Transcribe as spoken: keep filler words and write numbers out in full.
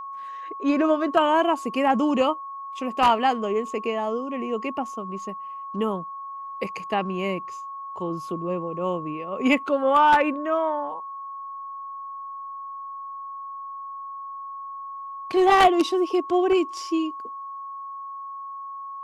Y en un momento agarra, se queda duro. Yo le estaba hablando y él se queda duro. Y le digo, ¿qué pasó? Me dice, no, es que está mi ex con su nuevo novio. Y es como, ¡ay, no! Claro, y yo dije, pobre chico.